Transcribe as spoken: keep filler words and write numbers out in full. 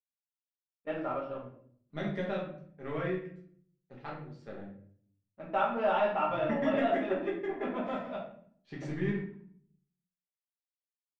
اسال يا باشا. من كتب رواية الحرب والسلام؟ انت عم عيل تعبان والله، ايه الاسئله دي؟ شكسبير،